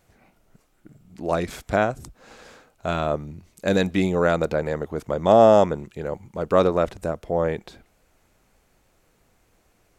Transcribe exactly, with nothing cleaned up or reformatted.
life path. Um, and then being around the dynamic with my mom, and, you know, my brother left at that point.